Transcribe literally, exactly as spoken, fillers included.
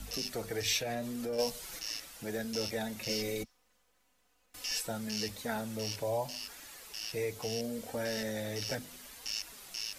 tutto crescendo, vedendo che anche stanno invecchiando un po', e comunque il tempo